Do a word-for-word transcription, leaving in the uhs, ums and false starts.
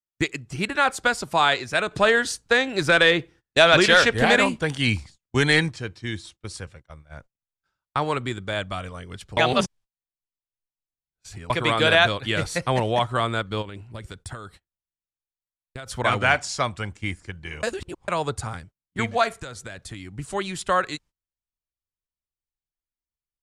He did not specify. Is that a player's thing? Is that a yeah, leadership sure. committee? Yeah, I don't think he went into too specific on that. I want to be the bad body language. Paul. Yeah, See, could be good at. Build- yes, I want to walk around that building like the Turk. That's what now I want. That's something Keith could do. You do it all the time. Your He'd, wife does that to you before you start. It,